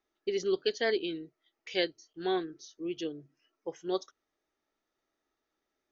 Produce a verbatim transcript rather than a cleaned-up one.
It is located in Piedmont region of North Carolina.